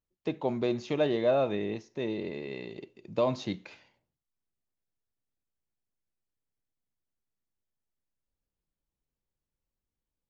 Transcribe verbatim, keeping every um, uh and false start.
¿Te convenció la llegada de este Doncic?